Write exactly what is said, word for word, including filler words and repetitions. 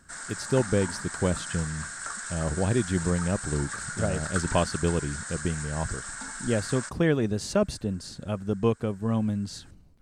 it still begs the question, uh, why did you bring up Luke right. uh, as a possibility of being the author? Yeah, so clearly the substance of the book of Romans